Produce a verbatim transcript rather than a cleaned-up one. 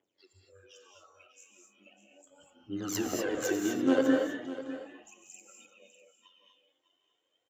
Называется не надо.